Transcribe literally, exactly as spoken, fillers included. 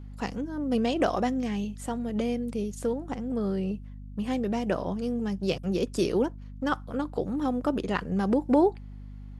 khoảng mười mấy độ ban ngày, xong rồi đêm thì xuống khoảng mười, mười hai, mười ba độ, nhưng mà dạng dễ chịu lắm. Nó nó cũng không có bị lạnh mà buốt buốt.